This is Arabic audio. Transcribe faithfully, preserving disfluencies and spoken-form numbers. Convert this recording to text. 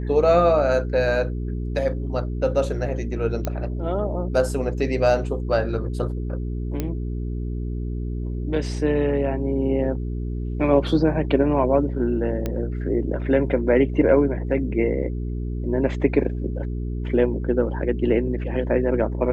دكتورة ت- تعب وما تقدرش إن هي تديله الامتحانات. اه اه. بس ونبتدي بقى نشوف بقى اللي بيحصل في الفيلم. مم. بس آه، يعني انا مبسوط ان احنا اتكلمنا مع بعض في ال- في الافلام. كان بقالي كتير قوي محتاج آه، ان انا افتكر الافلام وكده والحاجات دي، لان في حاجات عايز ارجع اتفرج